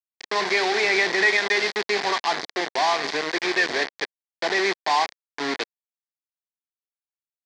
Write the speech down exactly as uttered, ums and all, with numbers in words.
ਅੱਗੇ ਉਹ ਵੀ ਹੈਗੇ ਜਿਹੜੇ ਕਹਿੰਦੇ ਜੀ ਤੁਸੀਂ ਹੁਣ ਅੱਜ ਤੋਂ ਬਾਅਦ ਜ਼ਿੰਦਗੀ ਦੇ ਵਿੱਚ ਕਦੇ ਵੀ ਫਾਸਟ ਫੂਡ